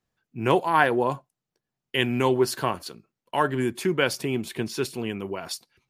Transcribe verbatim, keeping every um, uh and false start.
no Iowa, and no Wisconsin. Arguably the two best teams consistently in the West.